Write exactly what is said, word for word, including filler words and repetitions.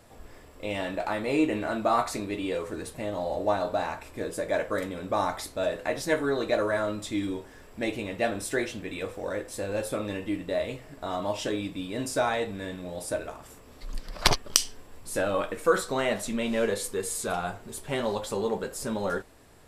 And I made an unboxing video for this panel a while back because I got it brand new in box, but I just never really got around to making a demonstration video for it, so that's what I'm going to do today. Um, I'll show you the inside and then we'll set it off. So at first glance you may notice this, uh, this panel looks a little bit similar